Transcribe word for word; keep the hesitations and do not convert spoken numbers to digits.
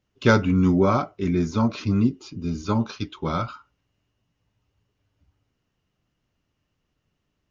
Cas du Nouat et les encrinites des encritoires.